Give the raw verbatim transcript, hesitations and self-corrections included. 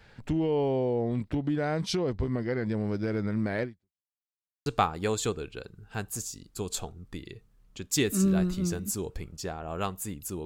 tuo, un tuo bilancio e poi magari andiamo a vedere nel merito。是把优秀的人和自己做重叠，就借此来提升自我评价，嗯、然后让自己自我